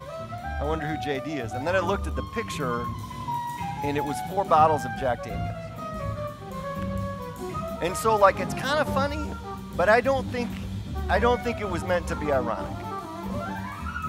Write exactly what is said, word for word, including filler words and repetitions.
I wonder who J D is. And then I looked at the picture, and it was four bottles of Jack Daniels. And so, like, it's kind of funny, but I don't think, I don't think it was meant to be ironic.